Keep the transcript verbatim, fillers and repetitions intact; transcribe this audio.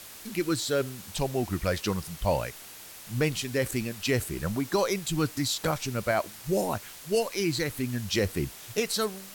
I think it was um, Tom Walker, who plays Jonathan Pye, mentioned effing and jeffing, and we got into a discussion about why. What is effing and jeffing? It's a